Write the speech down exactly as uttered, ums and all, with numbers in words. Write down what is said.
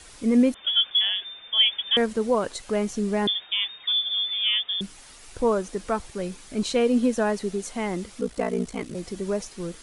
In the mid of the watch, glancing round, paused abruptly, and shading his eyes with his hand, looked out intently to the westward.